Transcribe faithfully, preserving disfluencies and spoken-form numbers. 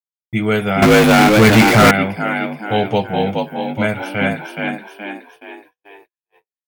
Diweddar wedi cael o bobl merched.